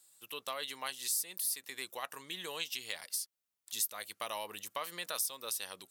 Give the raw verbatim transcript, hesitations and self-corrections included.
O total é de mais de cento e setenta e quatro milhões de reais. Destaque para a obra de pavimentação da Serra do